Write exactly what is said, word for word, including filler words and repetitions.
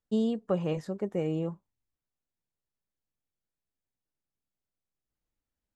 Y pues eso que te digo.